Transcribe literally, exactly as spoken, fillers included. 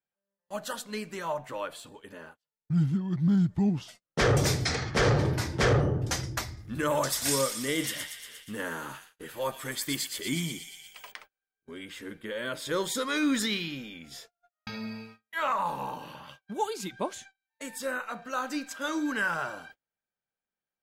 I just need the hard drive sorted out. Leave it with me, boss. Nice work, Ned. Now, if I press this key, we should get ourselves some Uzis. Ah! Oh, what is it, boss? It's a, a bloody toner.